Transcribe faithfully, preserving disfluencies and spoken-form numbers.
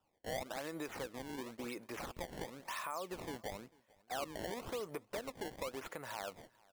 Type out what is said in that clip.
Um, and in this segment, we'll be discussing how this is done, um, also the benefits that this can have